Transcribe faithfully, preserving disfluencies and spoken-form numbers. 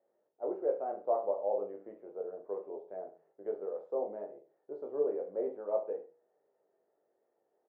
I wish we had time to talk about all the new features that are in Pro Tools ten because there are so many. This is really a major update.